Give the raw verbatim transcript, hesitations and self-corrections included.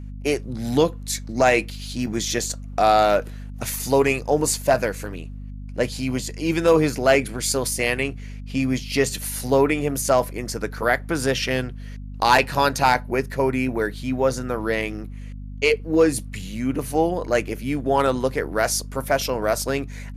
it looked like he was just uh, a floating, almost feather for me. Like he was, even though his legs were still standing, he was just floating himself into the correct position, eye contact with Cody where he was in the ring. It was beautiful. Like if you want to look at rest, professional wrestling